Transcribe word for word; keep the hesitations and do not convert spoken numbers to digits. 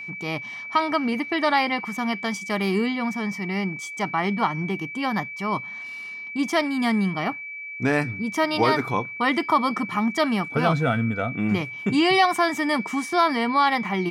이렇게 황금 미드필더 라인을 구성했던 시절의 이을용 선수는 진짜 말도 안 되게 뛰어났죠. 이천이 년인가요? 네. 이천이 년 월드컵. 월드컵은 그 방점이었고요. 화장실 아닙니다. 음. 네. 이을용 선수는 구수한 외모와는 달리